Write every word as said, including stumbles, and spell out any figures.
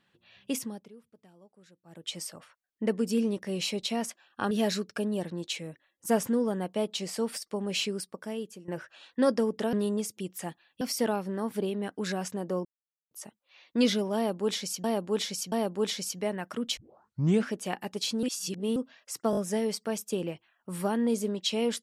и смотрю в потолок уже пару часов. До будильника еще час, а я жутко нервничаю. Заснула на пять часов с помощью успокоительных, но до утра мне не спится, и все равно время ужасно долго. Не желая больше себя, я больше себя, я больше себя накручиваю. Нехотя, а точнее сил, сползаю с постели. В ванной замечаю, что